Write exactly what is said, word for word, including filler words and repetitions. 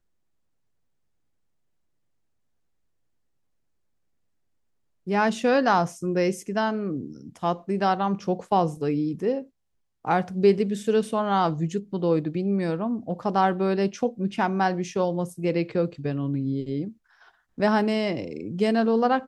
Ya şöyle aslında eskiden tatlıyla aram çok fazla iyiydi. Artık belli bir süre sonra vücut mu doydu bilmiyorum. O kadar böyle çok mükemmel bir şey olması gerekiyor ki ben onu yiyeyim. Ve hani genel olarak